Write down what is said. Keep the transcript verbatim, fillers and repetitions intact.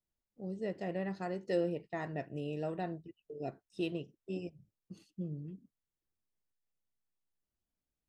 โอ้ยเสียใจด้วยนะคะได้เจอเหตุการณ์แบบนี้แล้วดันไปเจอแบบคลินิกที่อืม